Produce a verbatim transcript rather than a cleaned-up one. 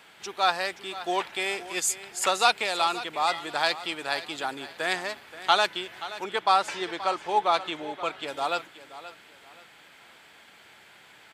चुका है कि कोर्ट के इस सज़ा के ऐलान के बाद विधायक की विधायकी जानी तय है। हालांकि उनके पास ये विकल्प होगा कि वो ऊपर की अदालत